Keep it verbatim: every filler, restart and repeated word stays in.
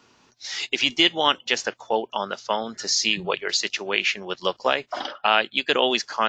If you did want just a quote on the phone to see what your situation would look like, uh, you could always contact